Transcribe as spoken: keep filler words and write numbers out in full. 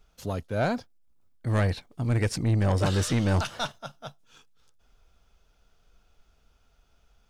like that. Right. I'm going to get some emails on this email.